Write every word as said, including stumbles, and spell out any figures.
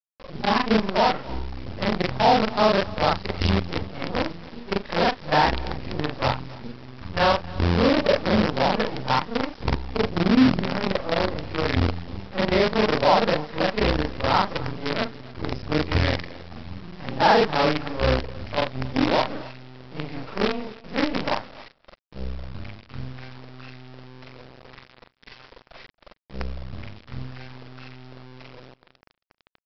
vacuum water. And because of how this plastic sheet is angled, it collects back into the glass. Now, notice that when the water evaporates, it leaves behind its own impurities. And therefore, the water that's collected in this glass of container is good to drink. And that is how you convert salty seawater into clean drinking water.